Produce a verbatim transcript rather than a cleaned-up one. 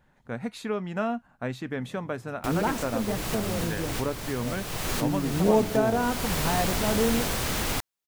그러니까 핵실험이나 아이씨비엠 시험 발사는 안 하겠다라고 모라토리엄을 넘어섰고